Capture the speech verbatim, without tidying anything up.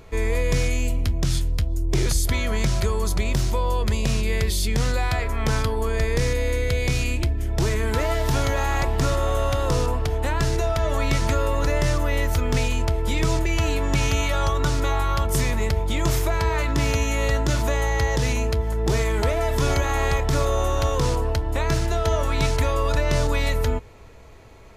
Your spirit goes before me as you light my way. Wherever I go, I know you go there with me. You meet me on the mountain and you find me in the valley. Wherever I go, I know you go there with me.